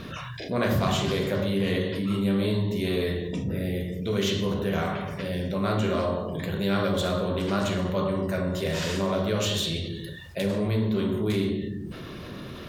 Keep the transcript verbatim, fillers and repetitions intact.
non è facile capire i lineamenti e, e dove ci porterà. Eh, Don Angelo, il cardinale, ha usato l'immagine un po' di un cantiere, no? La diocesi è un momento in cui